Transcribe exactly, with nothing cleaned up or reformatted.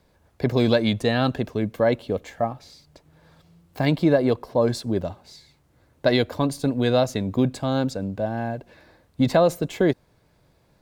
people who let you down, people who break your trust. Thank you that you're close with us, that you're constant with us in good times and bad. You tell us the truth.